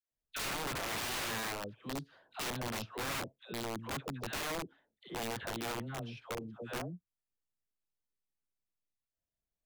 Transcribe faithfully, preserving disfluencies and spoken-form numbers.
المفروض أعمل مشروع البروجكت بتاعه يخليه ينفع الشغل، فاهم؟